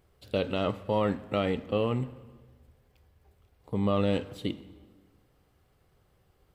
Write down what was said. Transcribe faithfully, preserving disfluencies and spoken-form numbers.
Tätä Fortnite on, kun mä olen sit